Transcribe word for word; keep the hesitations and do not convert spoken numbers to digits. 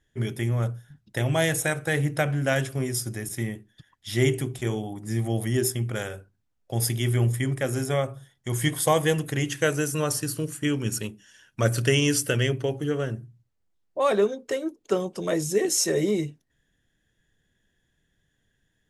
Eu tenho uma, tenho uma certa irritabilidade com isso, desse jeito que eu desenvolvi, assim, pra conseguir ver um filme, que às vezes eu, eu fico só vendo crítica, às vezes não assisto um filme, assim. Mas tu tem isso também um pouco, Giovanni? Olha, eu não tenho tanto, mas esse aí,